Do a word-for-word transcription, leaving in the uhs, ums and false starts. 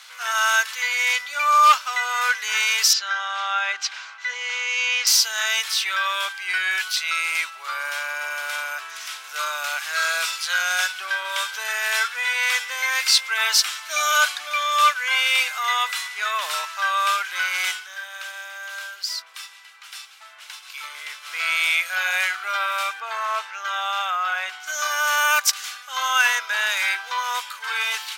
and in your holy sight these saints your beauty wear. The heavens and all therein express the glory of your holiness. Give me a robe of light that I may walk with